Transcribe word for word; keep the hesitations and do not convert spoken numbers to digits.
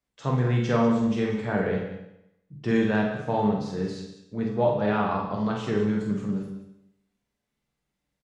Tommy Lee Jones and Jim Carrey do their performances with what they are, unless you remove them from the